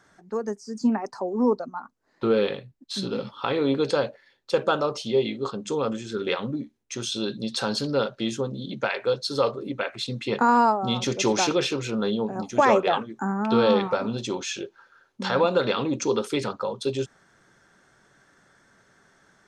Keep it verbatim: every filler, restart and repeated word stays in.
很多的资金来投入的嘛。对，是的，嗯还有一个在在半导体业有一个很重要的就是良率，就是你产生的，比如说你一百个制造的一百个芯片，哦，你就我知道，九十个是不是能用，呃，你就叫坏的良率，对，百分啊，之九十。台嗯湾的良率做得非常高，这就是